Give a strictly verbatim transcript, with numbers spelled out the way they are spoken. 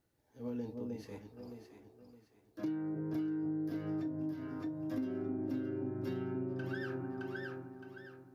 Evo lento dice.